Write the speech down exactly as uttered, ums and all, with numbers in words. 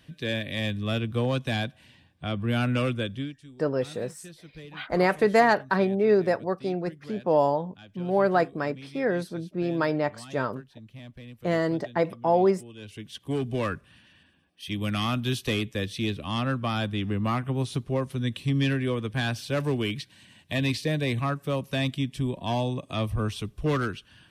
uh, and let it go at that. Uh, Brianna noted that due to delicious. And after that, I knew that working with people more like my peers would be my next jump. And I've always school district school board. She went on to state that she is honored by the remarkable support from the community over the past several weeks and extend a heartfelt thank you to all of her supporters.